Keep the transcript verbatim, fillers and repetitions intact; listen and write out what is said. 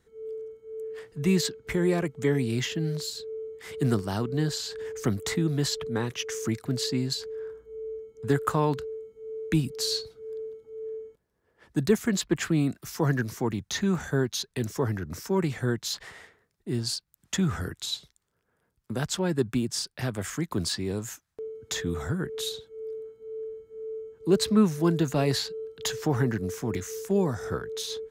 These periodic variations in the loudness from two mismatched frequencies, they're called beats. The difference between four hundred forty-two hertz and four hundred forty hertz is two hertz. That's why the beats have a frequency of two hertz. Let's move one device to four hundred forty-four hertz.